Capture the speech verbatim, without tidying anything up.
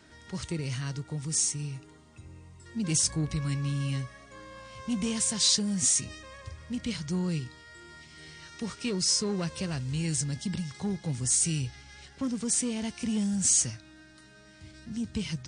por ter errado com você. Me desculpe, maninha. Me dê essa chance. Me perdoe. Porque eu sou aquela mesma que brincou com você quando você era criança. Me perdoe.